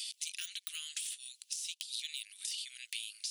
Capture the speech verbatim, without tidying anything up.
The underground folk seek union with human beings.